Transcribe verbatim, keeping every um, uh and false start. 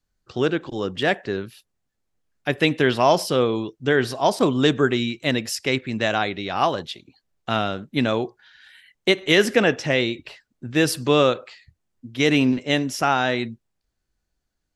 political objective, I think there's also there's also liberty in escaping that ideology. Uh, you know, it is going to take this book getting inside